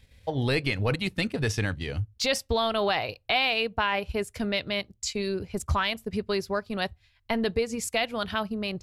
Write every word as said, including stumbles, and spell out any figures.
Ligon, what did you think of this interview? Just blown away. A, by his commitment to his clients, the people he's working with, and the busy schedule and how he maintains